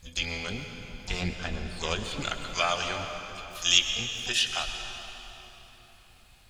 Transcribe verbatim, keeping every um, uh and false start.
Bedingungen, der in einem solchen Aquarium gepflegten Fischart.